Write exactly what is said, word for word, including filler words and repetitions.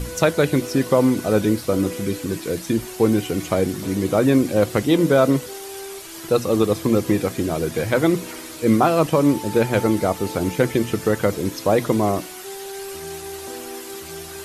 zeitgleich ins Ziel kommen, allerdings dann natürlich mit äh, zielfreundlich entscheidend die Medaillen äh, vergeben werden. Das ist also das hundert Meter Finale der Herren. Im Marathon der Herren gab es einen Championship Record in zwei Komma